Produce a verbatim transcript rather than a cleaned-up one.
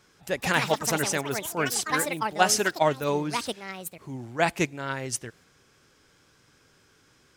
that kind of help us understand what does poor in spirit mean. Blessed are those who recognize their